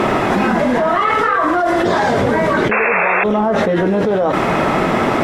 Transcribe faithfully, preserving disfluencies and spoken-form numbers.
বন্ধ না হয় সেই জন্য তো